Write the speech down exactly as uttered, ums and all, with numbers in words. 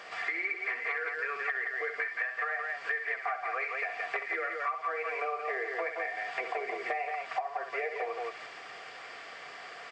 Sea and air military equipment that threaten civilian population. If you are operating military equipment, including tanks, armored vehicles,